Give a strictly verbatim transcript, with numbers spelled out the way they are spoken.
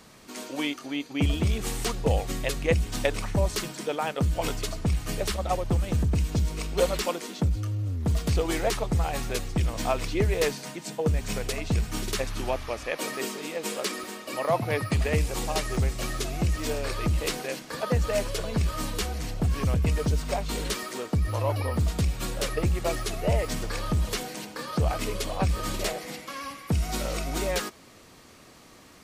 we, we, we leave football and get and cross into the line of politics. That's not our domain. We are not politicians. So we recognize that, you know, Algeria has its own explanation as to what was happening. They say yes, but Morocco has been there in the past. They went to Tunisia, they came there. But that's the explanation. You know, in the discussions with Morocco, uh, they give us their explanation. So I think for us as C A F, uh, we have